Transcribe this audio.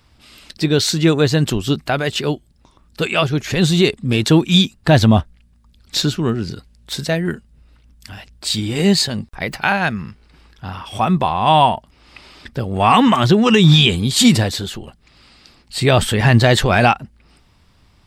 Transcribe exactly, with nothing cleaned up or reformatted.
这个世界卫生组织 W H O 都要求全世界每周一干什么？吃素的日子，吃斋日，啊，节省排碳啊，环保。但往往是为了演戏才吃素了。只要水旱灾出来了，